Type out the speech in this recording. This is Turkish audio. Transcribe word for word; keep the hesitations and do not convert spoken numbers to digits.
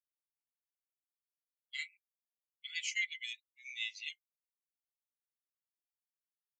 Ben, ben şöyle bir dinleyiciyim.